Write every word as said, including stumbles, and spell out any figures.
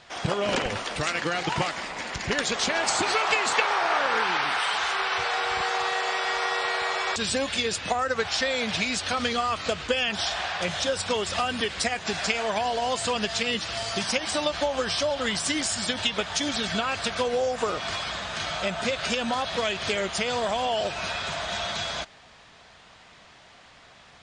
Perot trying to grab the puck. Here's a chance. Suzuki scores! Suzuki is part of a change. He's coming off the bench and just goes undetected. Taylor Hall also on the change. He takes a look over his shoulder. He sees Suzuki but chooses not to go over and pick him up right there. Taylor Hall